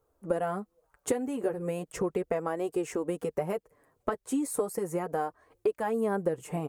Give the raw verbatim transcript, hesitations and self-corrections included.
برآں چندی گڑھ میں چھوٹے پیمانے کے شعبے کے تحت پچیس سو سے زیادہ اکائیاں درج ہیں۔